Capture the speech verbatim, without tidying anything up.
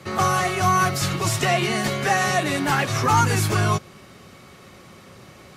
My arms will stay in bed, and I promise we'll